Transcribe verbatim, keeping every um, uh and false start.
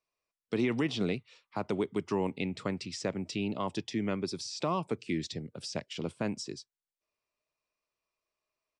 But he originally had the whip withdrawn in twenty seventeen after two members of staff accused him of sexual offences.